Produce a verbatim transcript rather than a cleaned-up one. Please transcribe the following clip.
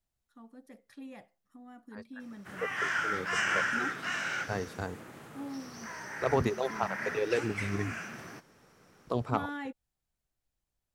เขาก็จะเครียดเพราะว่าพื้ใช่ใช่นที่มันจำกัดก็เลยเป็นแบบเนาะใช่ใช่โอ้แล้วปกติต้องพาแบบไปเดินเล่นจริงๆต้องพาออกไม่